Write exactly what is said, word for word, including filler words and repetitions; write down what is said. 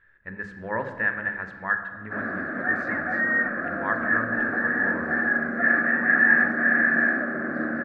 and this moral stamina has marked New England ever since, and marked her to her glory.